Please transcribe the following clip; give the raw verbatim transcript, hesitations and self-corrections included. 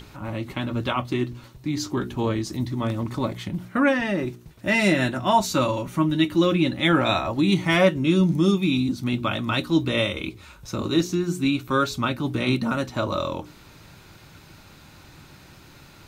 I kind of adopted these Squirt toys into my own collection. Hooray! And also, from the Nickelodeon era, we had new movies made by Michael Bay. So this is the first Michael Bay Donatello.